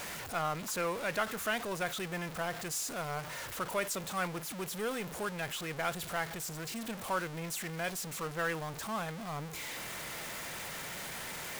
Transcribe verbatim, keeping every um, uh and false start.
Um, so uh, Doctor Frankel has actually been in practice uh, for quite some time. What's, what's really important actually about his practice is that he's been part of mainstream medicine for a very long time. Um,